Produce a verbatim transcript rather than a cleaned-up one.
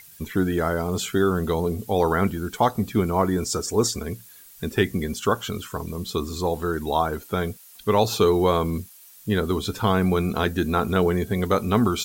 through the ionosphere and going all around you. They're talking to an audience that's listening and taking instructions from them. So this is all very live thing. But also, um, you know, there was a time when I did not know anything about numbers